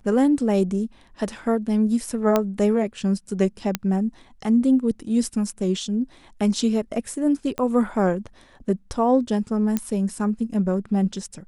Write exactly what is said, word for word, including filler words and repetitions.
The landlady had heard them give several directions to the cabman, ending with Euston Station, and she had accidentally overheard the tall gentleman saying something about Manchester.